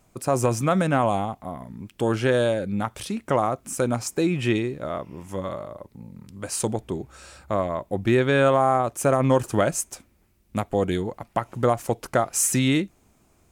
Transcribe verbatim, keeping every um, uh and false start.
docela zaznamenala to, že například se na stage v, ve sobotu objevila dcera North West na pódiu a pak byla fotka Sia